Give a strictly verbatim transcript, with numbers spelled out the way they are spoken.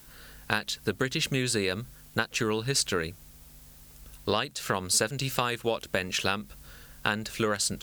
at the British Museum, Natural History. Light from seventy-five watt bench lamp and fluorescent